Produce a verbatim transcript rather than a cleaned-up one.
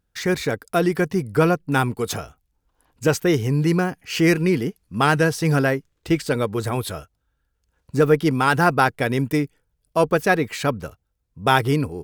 शीर्षक अलिकति गलत नामको छ, जस्तै हिन्दीमा शेरनीले माधा सिंहलाई ठिकसँग बुझाउँछ, जबकि माधा बाघका निम्ति औपचारिक शब्द बाघिन हो।